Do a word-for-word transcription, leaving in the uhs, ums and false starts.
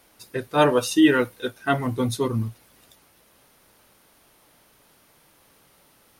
et arvas siiralt, et Hammond on surnud.